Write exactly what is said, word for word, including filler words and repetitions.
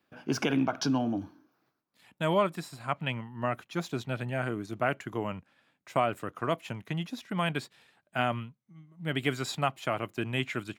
is getting back to normal. Now, all of this is happening, Mark, just as Netanyahu is about to go on trial for corruption. Can you just remind us, um, maybe give us a snapshot of the nature of the